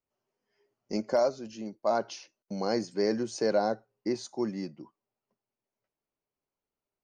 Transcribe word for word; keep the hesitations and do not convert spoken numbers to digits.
Em caso de empate, o mais velho será escolhido.